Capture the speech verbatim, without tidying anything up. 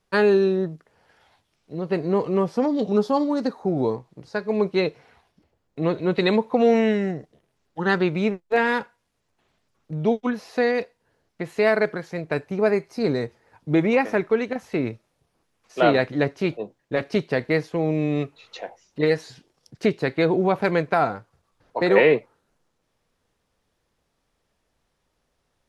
Al- no, te- no, no somos, no somos muy de jugo. O sea, como que no, no tenemos como un, una bebida dulce que sea representativa de Chile. Ok, Bebidas alcohólicas, sí. Sí, la, claro. la, chi- Sí, la chicha, que es un, chichas. que es chicha, que es uva fermentada. Ok, Pero